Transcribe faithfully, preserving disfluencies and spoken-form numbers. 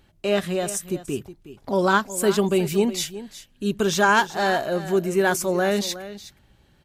R S T P. Olá, Olá sejam bem-vindos. Bem e para já uh, vou dizer à Solange